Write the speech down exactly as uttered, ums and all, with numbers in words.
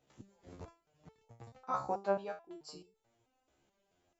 охота в якутии